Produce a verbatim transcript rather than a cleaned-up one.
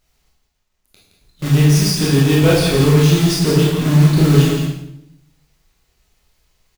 Il existe des débats sur l'origine historique ou mythologique.